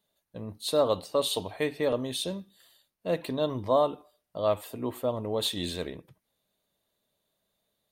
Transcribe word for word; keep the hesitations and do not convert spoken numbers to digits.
Nettaɣ-d taṣebḥit iɣmisen akken ad nḍall ɣef tlufa n wass yezrin.